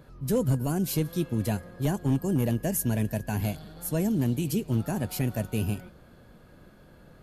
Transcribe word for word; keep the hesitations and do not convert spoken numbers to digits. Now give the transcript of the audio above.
जो भगवान शिव की पूजा या उनको निरंतर स्मरण करता है, स्वयं नंदी जी उनका रक्षण करते हैं।